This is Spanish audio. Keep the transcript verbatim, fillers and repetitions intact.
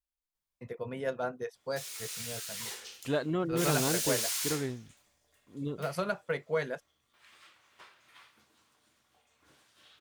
entre comillas, van después de Señor de los Anillos. Claro, no, no eran antes, precuelas. Creo que... No. O sea, son las precuelas